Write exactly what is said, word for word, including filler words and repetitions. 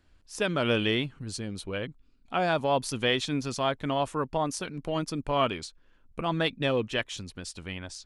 Similarly, resumes Wig, I have observations as I can offer upon certain points and parties, but I'll make no objections, Mister Venus.